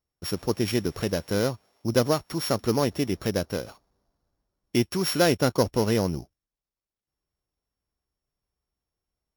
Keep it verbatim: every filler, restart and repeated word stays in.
de se protéger de prédateurs ou d'avoir tout simplement été des prédateurs. Et tout cela est incorporé en nous.